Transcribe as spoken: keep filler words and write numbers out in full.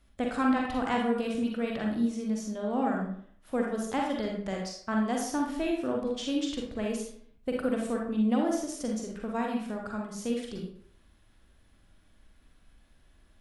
The conduct, however, gave me great uneasiness and alarm, for it was evident that, unless some favorable change took place, they could afford me no assistance in providing for our common safety.